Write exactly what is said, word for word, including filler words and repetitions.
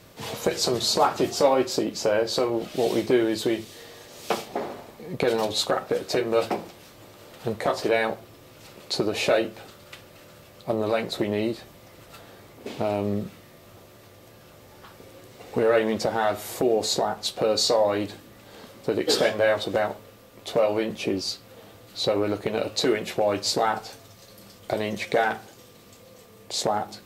fit some slatted side seats there, so what we do is we get an old scrap bit of timber and cut it out to the shape and the length we need. Um, we're aiming to have four slats per side that extend out about twelve inches, so we're looking at a two inch wide slat, an inch gap, slat,